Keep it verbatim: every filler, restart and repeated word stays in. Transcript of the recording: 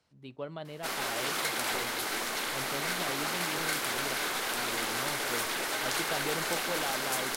de igual manera para él. Entonces ahí es donde uno dice, no, pues hay que cambiar un poco la, la